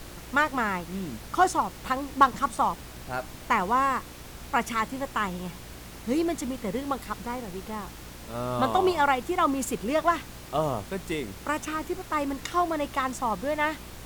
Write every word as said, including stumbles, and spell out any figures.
มากมายข้อสอบทั้งบังคับสอบแต่ว่าประชาธิปไตยไงเฮ้ยมันจะมีแต่เรื่องบังคับได้เหรอพี่ก้าวมันต้องมีอะไรที่เรามีสิทธิ์เลือกว่ะเออก็จริงประชาธิปไตยมันเข้ามาในการสอบด้วยนะ